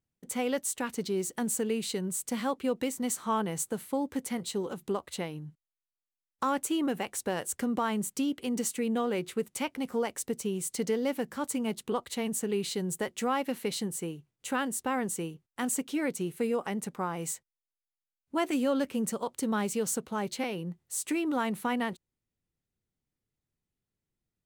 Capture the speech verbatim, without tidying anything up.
Tailored strategies and solutions to help your business harness the full potential of blockchain. Our team of experts combines deep industry knowledge with technical expertise to deliver cutting-edge blockchain solutions that drive efficiency, transparency, and security for your enterprise. Whether you're looking to optimize your supply chain, streamline finance,